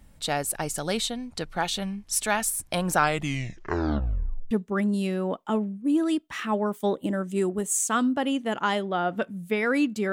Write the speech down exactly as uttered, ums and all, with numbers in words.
such as isolation, depression, stress, anxiety. To bring you a really powerful interview with somebody that I love very dearly.